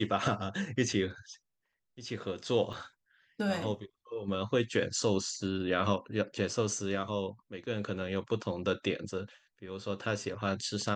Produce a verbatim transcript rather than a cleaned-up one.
一把一起一起合作，然后对，比如说我们会卷寿司，然后要卷寿司，然后每个人可能有不同的点子，比如说他喜欢吃三